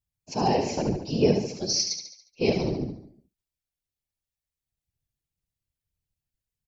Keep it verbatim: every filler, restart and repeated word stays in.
Pfahl von Gier frisst Hirn.